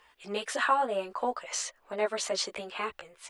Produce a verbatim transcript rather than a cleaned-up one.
It makes a holiday in Colchis whenever such a thing happens.